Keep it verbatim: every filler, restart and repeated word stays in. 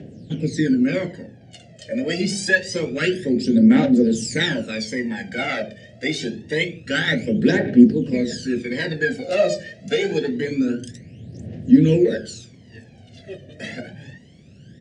I could see an America. And the way he sets up white folks in the mountains of the South, I say, my God, they should thank God for black people, because if it hadn't been for us, they would have been the, you know what?